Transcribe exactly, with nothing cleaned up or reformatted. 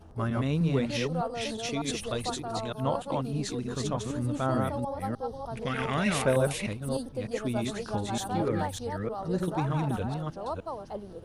My main wish is to choose a place to have not gone easily cut off from the barrow. When I fell okay, which we used to call skewer, a little behind us.